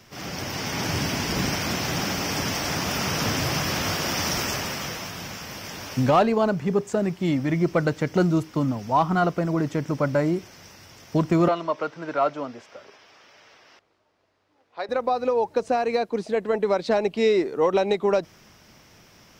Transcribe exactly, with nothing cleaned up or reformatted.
గాలివాన భీభత్సానికి విరిగిపడ్డ చెట్లను చూస్తున్నాం. వాహనాలపైన కూడా చెట్లు పడ్డాయి. పూర్తి వివరాలను మా ప్రతినిధి రాజు అందిస్తారు. హైదరాబాద్లో ఒక్కసారిగా కురిసినటువంటి వర్షానికి రోడ్లన్నీ కూడా